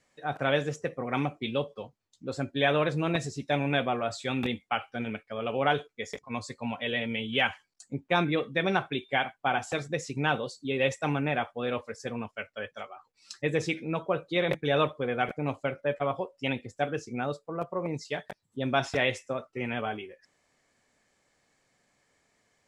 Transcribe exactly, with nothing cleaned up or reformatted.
a través de este programa piloto, los empleadores no necesitan una evaluación de impacto en el mercado laboral, que se conoce como L M I A. En cambio, deben aplicar para ser designados y de esta manera poder ofrecer una oferta de trabajo. Es decir, no cualquier empleador puede darte una oferta de trabajo, tienen que estar designados por la provincia y en base a esto tiene validez.